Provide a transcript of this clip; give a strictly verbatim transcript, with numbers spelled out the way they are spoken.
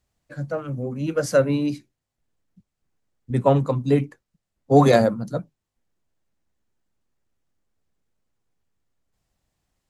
खत्म होगी बस अभी। बीकॉम कंप्लीट हो गया है मतलब।